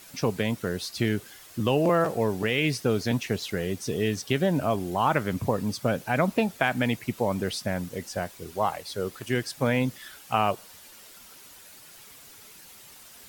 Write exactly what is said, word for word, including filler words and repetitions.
central bankers to lower or raise those interest rates is given a lot of importance, but I don't think that many people understand exactly why. So could you explain? Uh,